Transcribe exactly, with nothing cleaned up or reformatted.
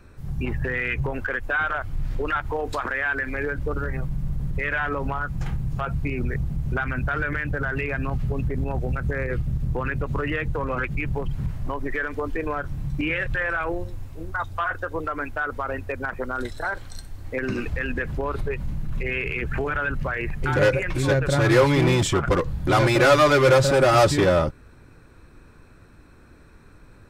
y se concretara una copa real en medio del torneo, era lo más factible. Lamentablemente la liga no continuó con ese bonito proyecto, los equipos no quisieron continuar, y esa era un, una parte fundamental para internacionalizar el, el deporte eh, fuera del país. Se, y se, sería un inicio, pero la mirada deberá ser hacia